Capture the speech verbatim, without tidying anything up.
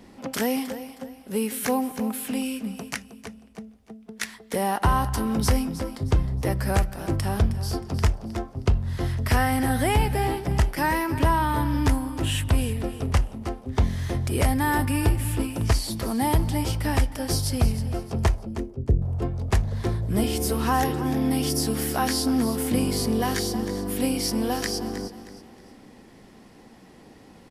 Dreh wie Funken fliegen, der Atem singt, der Körper tanzt. Keine Regeln, kein Plan, nur Spiel. Die Energie fließt, Unendlichkeit das Ziel. Nicht zu halten, nicht zu fassen, nur fließen lassen, fließen lassen.